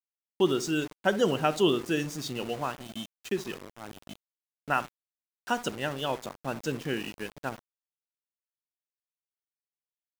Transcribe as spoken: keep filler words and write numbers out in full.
或者是他认为他做的这件事情有文化意义，确实有文化意义。那他怎么样要转换正确的语言，让